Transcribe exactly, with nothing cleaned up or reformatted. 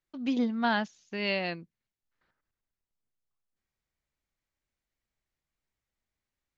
Bilmezsin.